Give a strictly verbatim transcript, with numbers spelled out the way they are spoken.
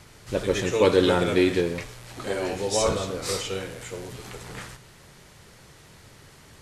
La prochaine fois de l'enlever. De... Okay, on va voir dans les prochains choses.